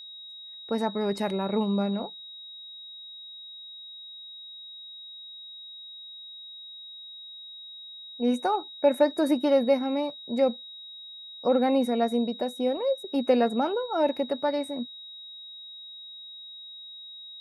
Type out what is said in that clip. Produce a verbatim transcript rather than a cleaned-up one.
Pues aprovechar la rumba, ¿no? ¿Listo? Perfecto. Si quieres, déjame, yo organizo las invitaciones y te las mando a ver qué te parecen.